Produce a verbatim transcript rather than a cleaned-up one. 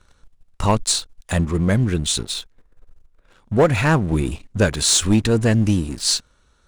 thoughts and remembrances. What have we that is sweeter than these?